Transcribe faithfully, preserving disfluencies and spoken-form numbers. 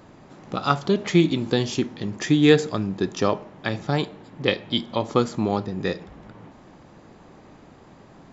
But after three internships and three years on the job I find that it offers more than that.